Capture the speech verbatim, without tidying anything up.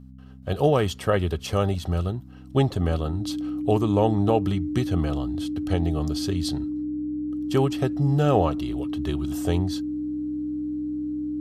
and always traded a Chinese melon, winter melons, or the long knobbly bitter melons, depending on the season. George had no idea what to do with the things.